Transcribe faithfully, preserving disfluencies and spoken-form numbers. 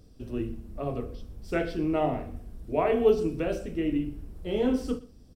Others. Section nine. Why was investigating and